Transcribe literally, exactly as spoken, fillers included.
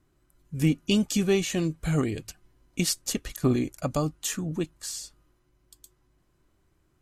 The incubation period is typically about two weeks.